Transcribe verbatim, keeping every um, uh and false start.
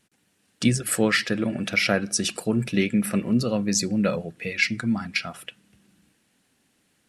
Diese Vorstellung unterscheidet sich grundlegend von unserer Vision der Europäischen Gemeinschaft.